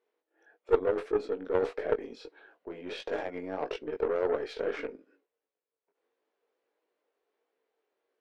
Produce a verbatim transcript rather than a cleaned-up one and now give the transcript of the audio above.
The loafers and golf caddies were used to hanging out near the railway station.